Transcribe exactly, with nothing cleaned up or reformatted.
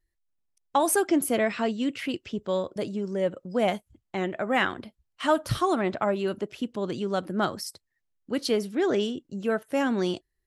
Also consider how you treat people that you live with and around. How tolerant are you of the people that you love the most, which is really your family